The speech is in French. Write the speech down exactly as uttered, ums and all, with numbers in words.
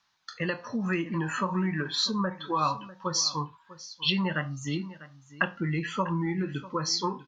Elle a prouvé une formule sommatoire de Poisson généralisée appelée formule de Poisson